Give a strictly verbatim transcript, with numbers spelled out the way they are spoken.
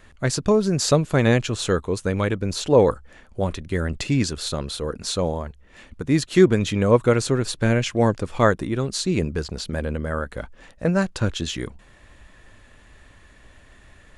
I suppose in some financial circles they might have been slower, wanted guarantees of some sort and so on. But these Cubans, you know, have got a sort of Spanish warmth of heart that you don't see in businessmen in America, and that touches you.